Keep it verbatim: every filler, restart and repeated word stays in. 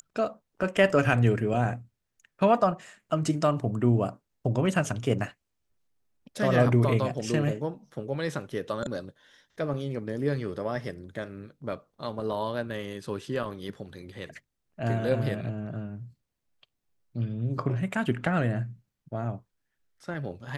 ก็ก็แก้ตัวทันอยู่ถือว่าเพราะว่าตอนเอาจริงตอนผมดูอ่ะผมก็ไม่ทันสังเกตนะตอนใช่ใช่ครับตอนเราดูเองตอนผมดูอ่ะใช่ไหมผมก็ผมก็ไม่ได้สังเกตตอนนั้นเหมือนกำลังอินกับเนื้อเรื่องอยู่แต่ว่าเห็นกันแบบเอามาล้อกันในโซเชียลอย่างนี้ผมถึงเห็นอ่าถึงเริ่อ่ามเห็นอ่าอ่าอืมคุณให้เก้าจุดเก้าเลยนะว้าวใช่ผมให้